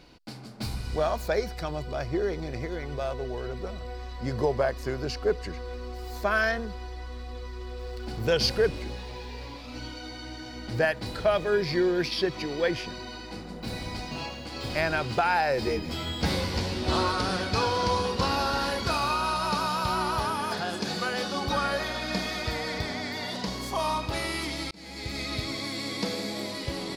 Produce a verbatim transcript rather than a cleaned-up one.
Well, faith cometh by hearing, and hearing by the word of God. You go back through the scriptures. Find the scripture that covers your situation and abide in it. I know my God has made the way for me.